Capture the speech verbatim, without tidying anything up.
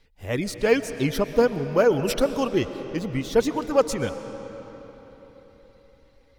Harry styles এই সপ্তাহে মুম্বাইয়ে অনুষ্ঠান করবে, এ যে বিশ্বাসই করতে পারছি না!